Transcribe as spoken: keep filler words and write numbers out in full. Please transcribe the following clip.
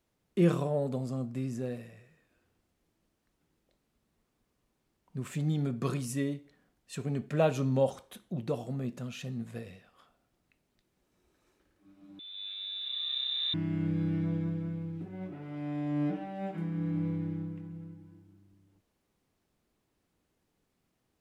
errant dans un désert. Nous finîmes brisés sur une plage morte où dormait un chêne vert.